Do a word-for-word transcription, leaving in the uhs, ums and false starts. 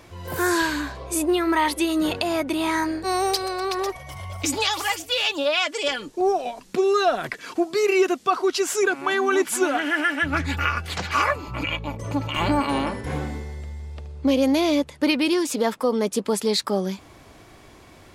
С днем рождения, Эдриан! С днем рождения, Эдриан! О, Плак! Убери этот пахучий сыр от моего лица! Маринет, прибери у себя в комнате после школы.